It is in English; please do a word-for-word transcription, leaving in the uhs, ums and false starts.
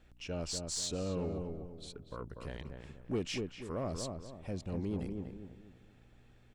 Just, Just so, so, said Barbicane, which, which, for us, has no meaning.